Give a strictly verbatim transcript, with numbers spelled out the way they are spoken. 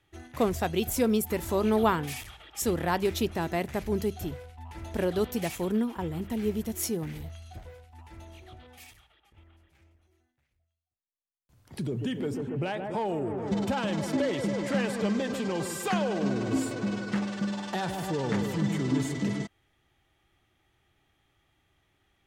Con Fabrizio mister Forno One su radio città aperta punto it. Prodotti da forno a lenta lievitazione. To the deepest black hole, time, space, transdimensional souls, Afro-futuristic.